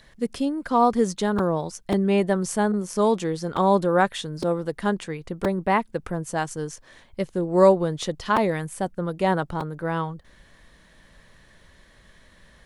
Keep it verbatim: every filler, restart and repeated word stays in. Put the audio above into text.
The king called his generals and made them send the soldiers in all directions over the country to bring back the princesses, if the whirlwind should tire and set them again upon the ground.